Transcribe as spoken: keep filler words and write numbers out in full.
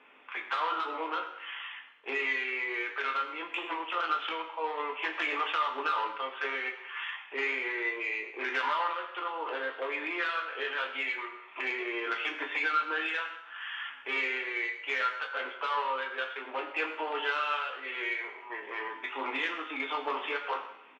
afectados en la comuna, eh, pero también tiene mucha relación con gente que no se ha vacunado. Entonces, eh, el llamado nuestro eh, hoy día era que eh, la gente siga las medidas eh, que han estado desde hace un buen tiempo ya eh, eh, difundiéndose y que son conocidas por